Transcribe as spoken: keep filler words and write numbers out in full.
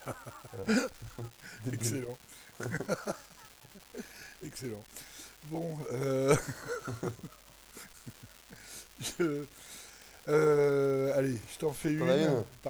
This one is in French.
Excellent. Excellent. Bon, euh... je... Euh, allez, je t'en fais une. une.